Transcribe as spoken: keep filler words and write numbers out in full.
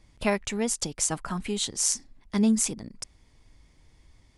Characteristics of Confucius. An incident.